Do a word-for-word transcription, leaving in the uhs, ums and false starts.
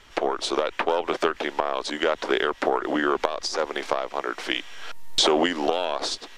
port. So that twelve to thirteen miles, you got to the airport, we were about seventy-five hundred feet. So we lost